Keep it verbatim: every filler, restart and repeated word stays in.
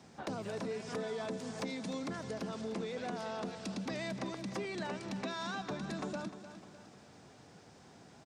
අවදේශයක් තිබුණද හමු වෙලා මේ පුංචි ලංකාවට සම්